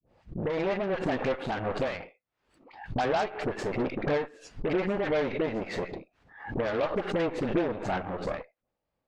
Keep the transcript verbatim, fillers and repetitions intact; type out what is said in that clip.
They live in the center of San Jose. I like the city because it isn't a very busy city. There are lots of things to do in San Jose.